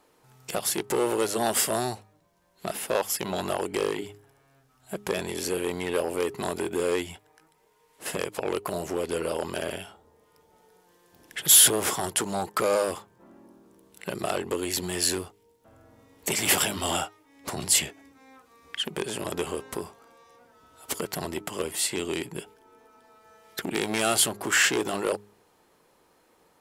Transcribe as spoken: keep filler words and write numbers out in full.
Car ces pauvres enfants, ma force et mon orgueil, à peine ils avaient mis leurs vêtements de deuil, faits pour le convoi de leur mère. Je souffre en tout mon corps, le mal brise mes os. Délivrez-moi, bon Dieu, j'ai besoin de repos, après tant d'épreuves si rudes. Tous les miens sont couchés dans leur